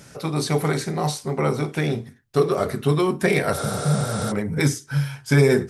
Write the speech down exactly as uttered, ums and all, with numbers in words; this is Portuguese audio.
tudo assim. Eu falei assim, nossa, no Brasil tem tudo, aqui tudo tem, mas você